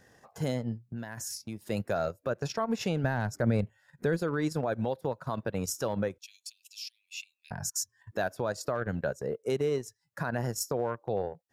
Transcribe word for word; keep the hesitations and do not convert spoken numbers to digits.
ten masks you think of. But the Strong Machine mask, I mean, there's a reason why multiple companies still make jokes off the Strong Machine masks. That's why Stardom does it. It is kind of historical